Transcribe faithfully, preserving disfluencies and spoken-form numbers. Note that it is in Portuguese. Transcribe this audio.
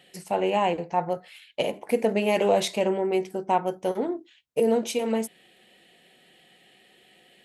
eu falei: "Ah, eu estava" é porque também era eu acho que era um momento que eu estava tão eu não tinha mais